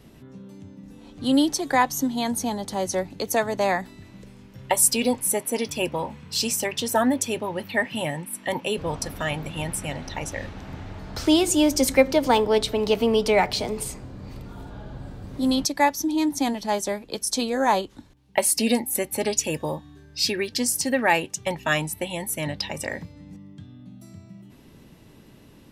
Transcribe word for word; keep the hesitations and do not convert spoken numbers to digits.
You need to grab some hand sanitizer. It's over there. A student sits at a table. She searches on the table with her hands, unable to find the hand sanitizer. Please use descriptive language when giving me directions. You need to grab some hand sanitizer. It's to your right. A student sits at a table. She reaches to the right and finds the hand sanitizer.